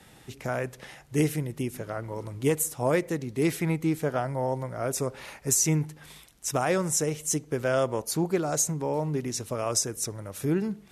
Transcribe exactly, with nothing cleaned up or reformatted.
Definitive Rangordnung. Jetzt heute die definitive Rangordnung. Also es sind zweiundsechzig Bewerber zugelassen worden, die diese Voraussetzungen erfüllen.